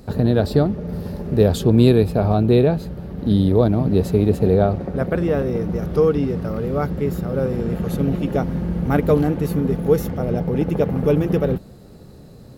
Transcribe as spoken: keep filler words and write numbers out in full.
La generación de asumir esas banderas y bueno, de seguir ese legado. La pérdida de, de Astori, de Tabaré Vázquez, ahora de, de José Mujica, marca un antes y un después para la política, puntualmente para el